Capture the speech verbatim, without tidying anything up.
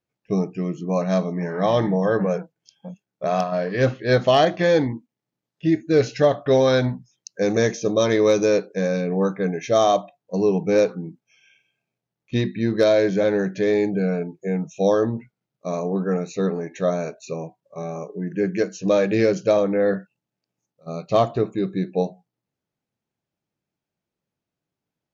to, to it's about having me around more. But uh, if if I can keep this truck going and make some money with it and work in the shop a little bit and keep you guys entertained and informed, uh, we're going to certainly try it. So uh, we did get some ideas down there. Uh, talked to a few people.